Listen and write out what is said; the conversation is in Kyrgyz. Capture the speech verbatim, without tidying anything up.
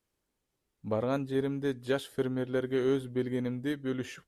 Барган жеримде жаш фермерлерге өз билгенимди бөлүшүп